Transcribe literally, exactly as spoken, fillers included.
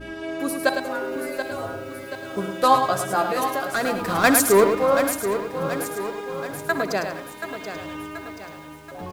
पुस्तक उठतो अस्ताव्यस्त आणि घाण स्टोर घाण स्टोर घाण स्टोर मजा मजा